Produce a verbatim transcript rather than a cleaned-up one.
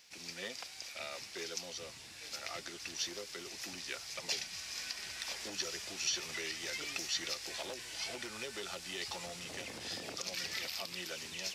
Dumne pele moza agricultura pele utulia também usa recursos yang beli agricultura tu kalau kalau di dunia bel hadiah ekonomi kan ekonomi família ni